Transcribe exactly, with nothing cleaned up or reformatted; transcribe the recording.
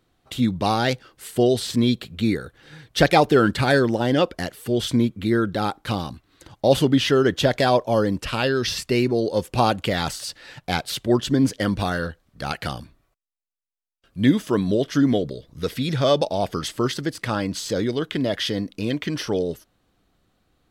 you buy Full Sneak Gear. Check out their entire lineup at full sneak gear dot com. Also be sure to check out our entire stable of podcasts at sportsmans empire dot com. New from Moultrie Mobile, the Feed Hub offers first-of-its-kind cellular connection and control